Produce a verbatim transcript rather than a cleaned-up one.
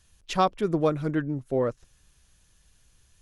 Chapter the one hundred fourth.